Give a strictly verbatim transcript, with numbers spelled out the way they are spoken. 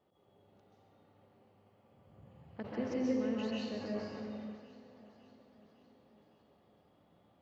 А ты занимаешься сексом.